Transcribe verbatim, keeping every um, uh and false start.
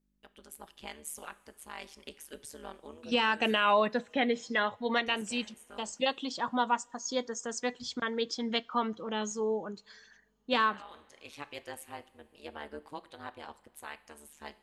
ob du das noch kennst, so Aktezeichen X Y Ja, ungelöst. genau, das kenne ich noch, wo man dann Das sieht, kennst du. dass wirklich auch mal was passiert ist, dass wirklich mal ein Mädchen wegkommt oder so. Und ja, Genau, und ich habe ihr das halt mit ihr mal geguckt und habe ihr auch gezeigt, dass es halt